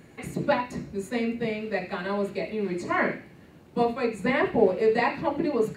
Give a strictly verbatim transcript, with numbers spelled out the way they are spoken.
expect the same thing that Ghana was getting in return. But for example, if that company was